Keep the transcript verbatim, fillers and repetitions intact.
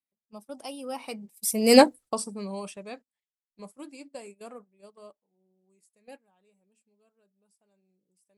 المفروض أي واحد في سننا خاصةً وهو شباب، المفروض يبدأ يجرّب رياضة ويستمر عليها، مش مجرد مثلًا يستمر